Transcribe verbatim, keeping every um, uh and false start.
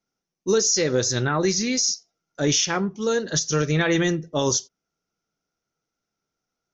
Les seves anàlisis eixamplen extraordinàriament els